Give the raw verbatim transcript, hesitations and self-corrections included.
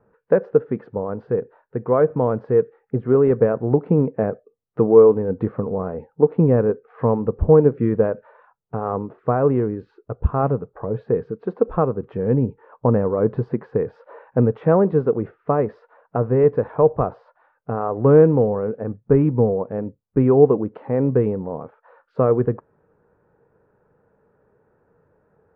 That's the fixed mindset. The growth mindset is really about looking at the world in a different way, looking at it from the point of view that um, failure is a part of the process. It's just a part of the journey on our road to success. And the challenges that we face are there to help us uh, learn more and, and be more and be all that we can be in life. So with a